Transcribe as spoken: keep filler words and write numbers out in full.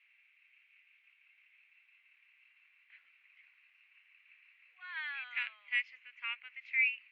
Whoa. He t- touches the top of the tree.